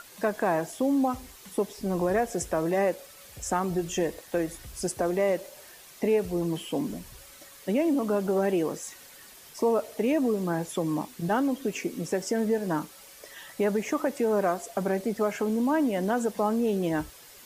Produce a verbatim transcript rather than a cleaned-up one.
какая сумма, собственно говоря, составляет сам бюджет, то есть составляет требуемую сумму. Но я немного оговорилась. Слово «требуемая сумма» в данном случае не совсем верна. Я бы еще хотела раз обратить ваше внимание на заполнение